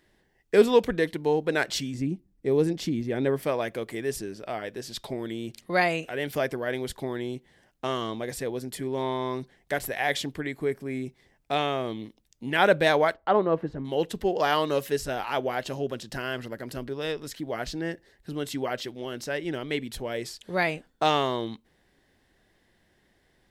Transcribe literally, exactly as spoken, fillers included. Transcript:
It was a little predictable, but not cheesy. It wasn't cheesy. I never felt like, okay, this is, all right, this is corny. Right. I didn't feel like the writing was corny. Um, like I said, it wasn't too long. Got to the action pretty quickly. Um, not a bad watch. I don't know if it's a multiple. I don't know if it's a, I watch a whole bunch of times or like I'm telling people, hey, let's keep watching it. Because once you watch it once, I, you know, maybe twice. Right. Um,